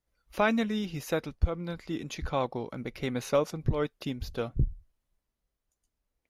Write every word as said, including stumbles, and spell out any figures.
Finally he settled permanently in Chicago and became a self-employed teamster.